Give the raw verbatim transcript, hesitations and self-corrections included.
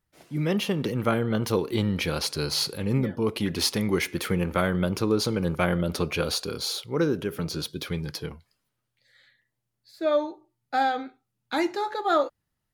You mentioned environmental injustice, and in the yeah. book you distinguish between environmentalism and environmental justice. What are the differences between the two? So um, I talk about